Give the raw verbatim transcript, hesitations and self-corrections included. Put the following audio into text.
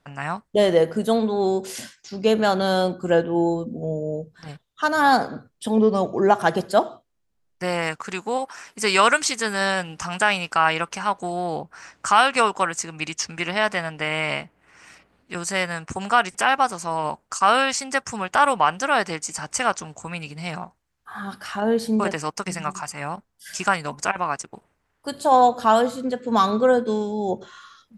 맞나요? 네네. 그 정도 두 개면은 그래도 뭐, 네. 하나 정도는 올라가겠죠? 네, 그리고 이제 여름 시즌은 당장이니까 이렇게 하고, 가을, 겨울 거를 지금 미리 준비를 해야 되는데, 요새는 봄가을이 짧아져서 가을 신제품을 따로 만들어야 될지 자체가 좀 고민이긴 해요. 아, 가을 그거에 신제품. 대해서 어떻게 생각하세요? 기간이 너무 짧아가지고. 그쵸. 가을 신제품 안 그래도